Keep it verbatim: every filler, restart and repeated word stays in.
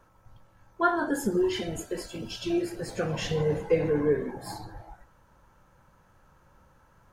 One of the solutions is to introduce disjunctions over rules.